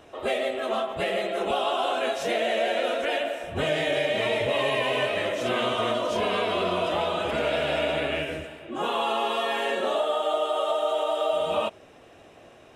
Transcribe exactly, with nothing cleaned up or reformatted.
When the water, when the water children, when the water children, my Lord.